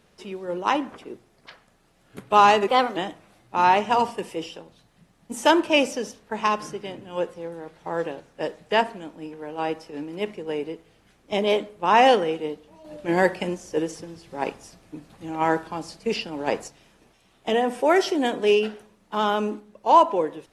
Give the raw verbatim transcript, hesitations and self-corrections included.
So you were lied to by the government, by health officials. In some cases, perhaps they didn't know what they were a part of, but definitely you were lied to and manipulated, and it violated American citizens' rights, you know, our constitutional rights. And unfortunately, um, all boards of